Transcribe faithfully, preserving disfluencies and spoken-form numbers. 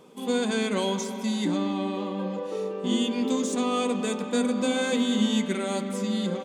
Ferostiam, indus ardet per Dei gratia.